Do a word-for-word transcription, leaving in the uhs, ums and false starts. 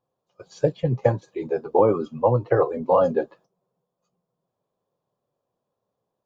with such intensity that the boy was momentarily blinded.